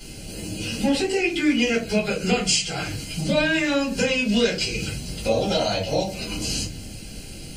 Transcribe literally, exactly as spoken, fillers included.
What are they doing in a pub at lunchtime? Why aren't they working? All right, Hop.